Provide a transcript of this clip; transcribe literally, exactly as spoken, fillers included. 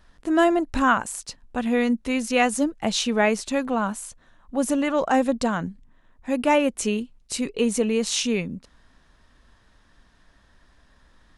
The moment passed, but her enthusiasm as she raised her glass was a little overdone, her gaiety too easily assumed.